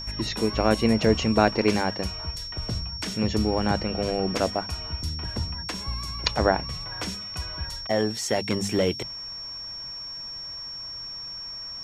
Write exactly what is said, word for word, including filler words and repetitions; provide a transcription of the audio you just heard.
Diyos ko, tsaka sinecharge yung battery natin. Sinusubukan natin kung ubra pa. Alright. twelve seconds later.